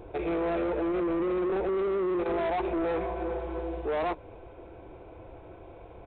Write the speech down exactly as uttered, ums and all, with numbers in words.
ويؤمن المؤمنين ورحمة ورحمة